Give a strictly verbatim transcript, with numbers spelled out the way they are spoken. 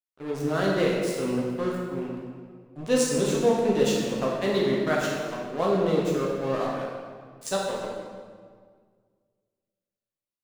It was nine days from this miserable condition without any repression of one nature or other, except the